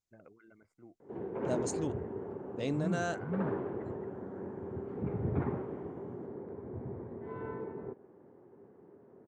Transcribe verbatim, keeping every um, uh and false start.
لا، ولا مسلوق؟ لا مسلوق. لان انا